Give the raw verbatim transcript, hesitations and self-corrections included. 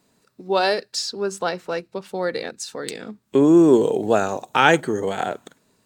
What was life like before dance for you? Ooh, well, I grew up